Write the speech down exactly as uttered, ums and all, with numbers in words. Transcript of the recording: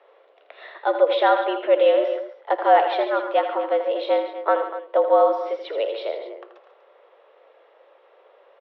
A book shall be produced, a collection of their conversations on the world's situation.